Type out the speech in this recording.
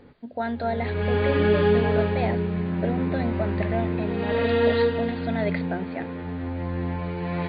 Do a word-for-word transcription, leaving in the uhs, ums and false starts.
En cuanto a las potencias europeas, pronto encontraron en Marruecos una zona de expansión.